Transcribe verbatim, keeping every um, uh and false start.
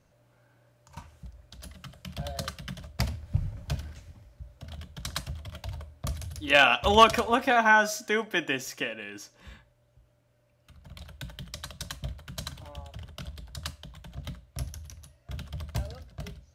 Yeah, look, look at how stupid this skin is.